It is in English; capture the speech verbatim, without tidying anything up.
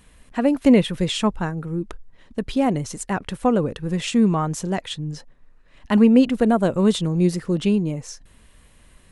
Having finished with his Chopin group, the pianist is apt to follow it with his Schumann selections, and we meet with another original musical genius.